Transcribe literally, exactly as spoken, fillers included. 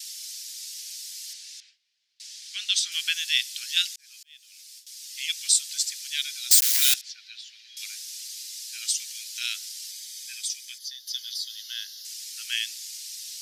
Quando sono benedetto, gli altri lo vedono e io posso testimoniare della sua grazia, del suo amore, della sua bontà, della sua pazienza verso di me. Amen.